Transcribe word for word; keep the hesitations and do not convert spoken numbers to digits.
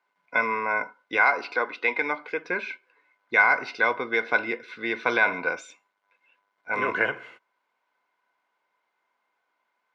Ähm, äh, ja, ich glaube, ich denke noch kritisch. Ja, ich glaube, wir, verli- wir verlernen das. Ähm, Okay.